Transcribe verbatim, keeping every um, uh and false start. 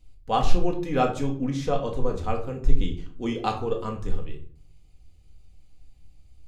পার্শ্ববর্তী রাজ্য উড়িষ্যা অথবা ঝাড়খণ্ড থেকেই ওই আকর আনতে হবে।